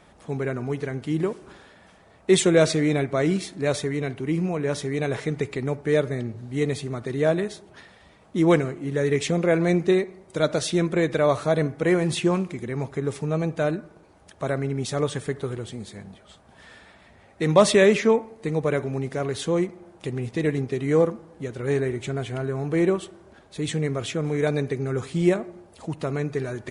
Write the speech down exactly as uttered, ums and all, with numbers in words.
Fue un verano muy tranquilo. Eso le hace bien al país, le hace bien al turismo, le hace bien a las gentes que no pierden bienes y materiales. Y bueno, y la dirección realmente trata siempre de trabajar en prevención, que creemos que es lo fundamental, para minimizar los efectos de los incendios. En base a ello, tengo para comunicarles hoy que el Ministerio del Interior y a través de la Dirección Nacional de Bomberos se hizo una inversión muy grande en tecnología, justamente la